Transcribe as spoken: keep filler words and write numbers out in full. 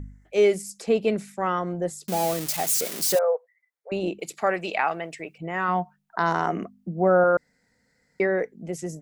is taken from the small intestine. So we, it's part of the alimentary canal. Um, we're here, this is